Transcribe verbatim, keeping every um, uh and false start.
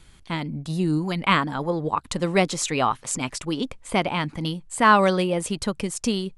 "And you and Anna will walk to the registry office next week," said Anthony, sourly as he took his tea.